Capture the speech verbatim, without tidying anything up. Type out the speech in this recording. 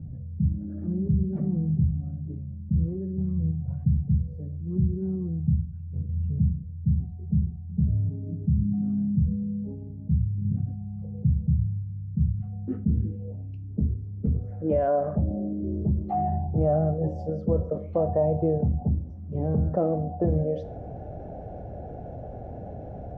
Yeah, yeah, this is what the fuck I do. Yeah, come through your